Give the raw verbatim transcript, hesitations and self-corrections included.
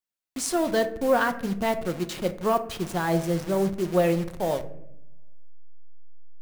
He saw that poor Akim Petrovitch had dropped his eyes as though he were in fall.